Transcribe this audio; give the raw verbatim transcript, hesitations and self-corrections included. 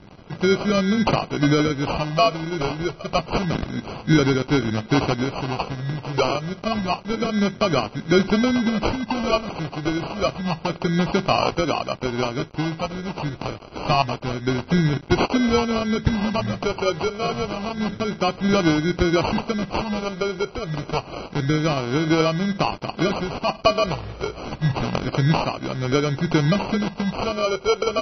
Espressioni usate di delle scandali delle stazioni, io delle tesi in attesa di essere finiti da anni pagati e anni pagati, del tremendo cinque della siti delle sciati ma qualche necessaria perada per la rettura delle cifre, sabato e del fine testimone hanno più di vanità per generare la hanno saltati la vedi per la sistemazione del verde termica e della regolamentata e la si fatta da notte, insieme alle commissarie hanno garantito il massimo funzione alle febbre